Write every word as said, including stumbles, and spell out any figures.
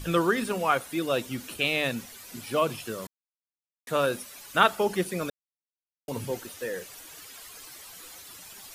And the reason why I feel like you can judge them, because not focusing on the I want to focus there.